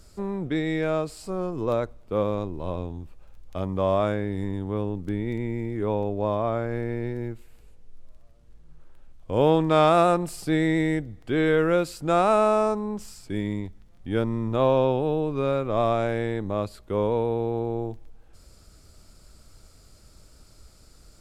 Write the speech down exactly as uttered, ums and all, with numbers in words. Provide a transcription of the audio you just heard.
Be a selector, love, and I will be your wife. Oh, Nancy, dearest Nancy, you know that I must go.